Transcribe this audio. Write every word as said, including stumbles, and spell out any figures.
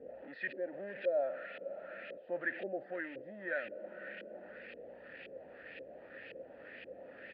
e se pergunta sobre como foi o dia,